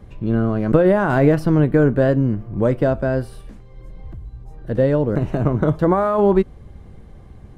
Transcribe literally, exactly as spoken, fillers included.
You know, like I'm, but yeah, I guess I'm gonna go to bed and wake up as a day older. I don't know. Tomorrow will be